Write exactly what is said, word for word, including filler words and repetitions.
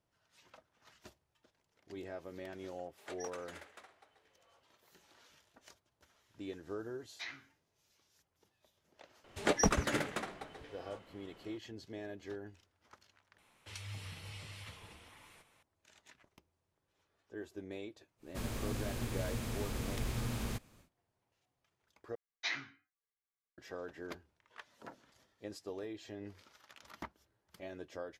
We have a manual for the inverters, the Hub Communications Manager. There's the mate and the programming guide for the mate, Pro charger, installation, and the charge